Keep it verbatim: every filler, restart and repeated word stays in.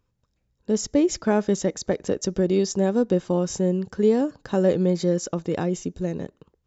the spacecraft is expected to produce never-before-seen clear, coloured images of the icy planet